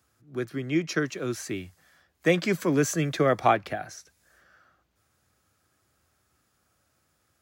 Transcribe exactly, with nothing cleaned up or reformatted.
with Renewed Church O C. Thank you for listening to our podcast.